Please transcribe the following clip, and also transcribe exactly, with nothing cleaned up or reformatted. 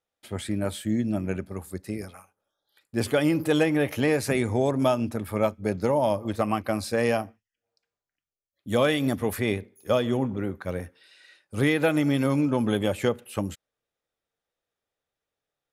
för sina syner när de profeterar. Det ska inte längre klä sig i hårmantel för att bedra, utan man kan säga: jag är ingen profet, jag är jordbrukare. Redan i min ungdom blev jag köpt som